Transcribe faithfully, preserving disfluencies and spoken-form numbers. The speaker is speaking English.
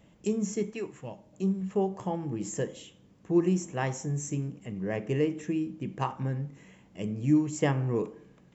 Institute for Infocomm Research, Police Licensing and Regulatory Department and Yew Siang Road